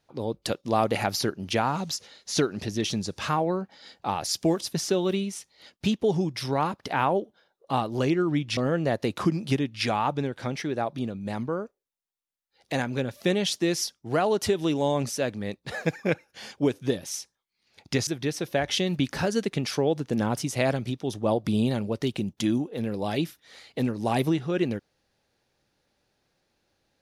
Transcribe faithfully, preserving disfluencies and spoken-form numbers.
to, allowed to have certain jobs, certain positions of power, uh, sports facilities. People who dropped out uh, later learned that they couldn't get a job in their country without being a member. And I'm going to finish this relatively long segment with this. Dis- of disaffection, because of the control that the Nazis had on people's well-being, on what they can do in their life, in their livelihood, in their